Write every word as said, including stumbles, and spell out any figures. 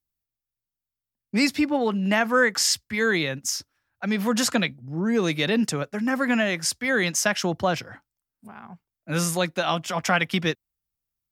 These people will never experience, I mean, if we're just going to really get into it, they're never going to experience sexual pleasure. Wow. And this is like the, I'll, I'll try to keep it